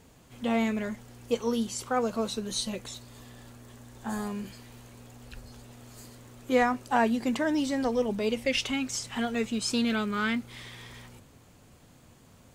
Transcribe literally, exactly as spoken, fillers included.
diameter, at least, probably closer to six. Um, yeah, uh, you can turn these into little betta fish tanks. I don't know if you've seen it online.